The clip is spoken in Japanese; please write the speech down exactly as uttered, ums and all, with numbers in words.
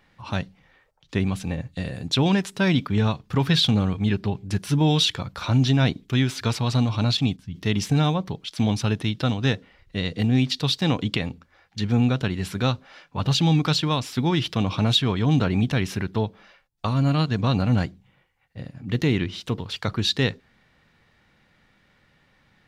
はい。来ていますね。えー情熱大陸やプロフェッショナルを見ると絶望しか感じないという菅沢さんの話についてリスナーはと質問されていたので、えー エヌワン としての意見、自分語りですが、私も昔はすごい人の話を読んだり見たりすると、ああならねばならない、えー出ている人と比較して、